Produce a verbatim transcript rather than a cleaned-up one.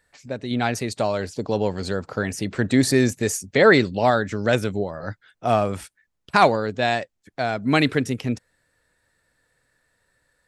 that the United States dollar is the global reserve currency produces this very large reservoir of power that uh, money printing can